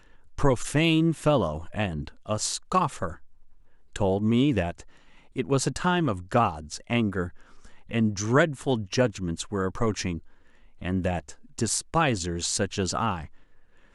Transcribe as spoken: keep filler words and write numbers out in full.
profane fellow and a scoffer, told me that it was a time of God's anger, and dreadful judgments were approaching, and that despisers such as I